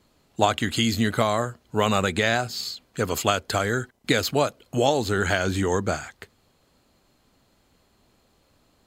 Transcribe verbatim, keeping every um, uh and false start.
Lock your keys in your car? Run out of gas? You have a flat tire? Guess what? Walser has your back.